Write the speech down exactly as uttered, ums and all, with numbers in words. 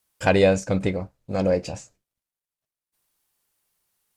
Dejarías contigo, no lo echas.